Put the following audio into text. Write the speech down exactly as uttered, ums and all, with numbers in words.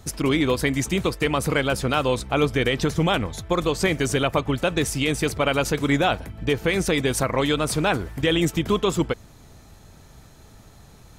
instruidos en distintos temas relacionados a los derechos humanos por docentes de la Facultad de Ciencias para la Seguridad, Defensa y Desarrollo Nacional del Instituto Superior